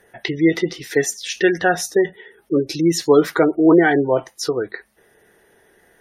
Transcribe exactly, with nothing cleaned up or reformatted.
aktivierte die Feststelltaste und ließ Wolfgang ohne ein Wort zurück.